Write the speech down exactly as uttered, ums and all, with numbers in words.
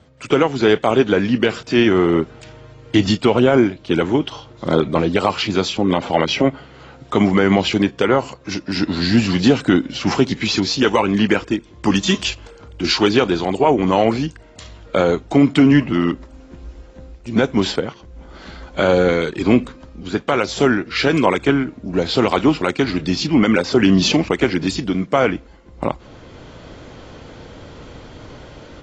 Tout à l'heure, vous avez parlé de la liberté euh, éditoriale qui est la vôtre, euh, dans la hiérarchisation de l'information. Comme vous m'avez mentionné tout à l'heure, je, je, je veux juste vous dire que souffrez qu'il puisse aussi y avoir une liberté politique de choisir des endroits où on a envie, euh, compte tenu de d'une atmosphère. Euh, et donc, vous n'êtes pas la seule chaîne dans laquelle, ou la seule radio sur laquelle je décide, ou même la seule émission sur laquelle je décide de ne pas aller. Voilà.